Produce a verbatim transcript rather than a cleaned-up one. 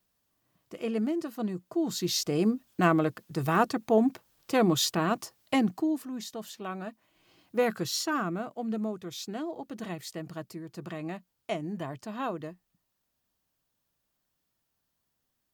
De elementen van uw koelsysteem, namelijk de waterpomp, thermostaat en koelvloeistofslangen, werken samen om de motor snel op bedrijfstemperatuur te brengen en daar te houden.